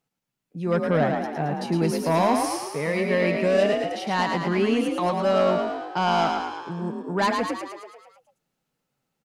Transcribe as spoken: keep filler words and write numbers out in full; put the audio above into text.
You are correct. Uh, two is false. Very, very good. Chat agrees, although uh, Racket